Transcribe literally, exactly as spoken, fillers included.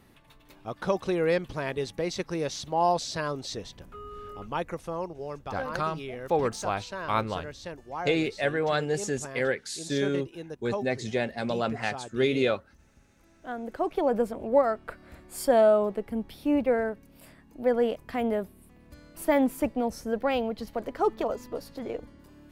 A cochlear implant is basically a small sound system. A microphone worn behind the ear forward slash online. Hey everyone, this is Eric Su with Next Gen M L M Hacks Radio. Um, the cochlea doesn't work, so the computer really kind of sends signals to the brain, which is what the cochlea is supposed to do.